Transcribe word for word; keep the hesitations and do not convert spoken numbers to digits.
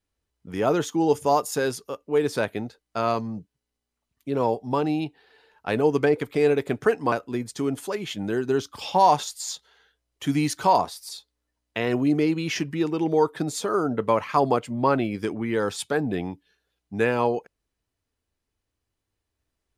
The other school of thought says, uh, wait a second, um, you know, money, I know the Bank of Canada can print money, leads to inflation. There, there's costs to these costs. And we maybe should be a little more concerned about how much money that we are spending now.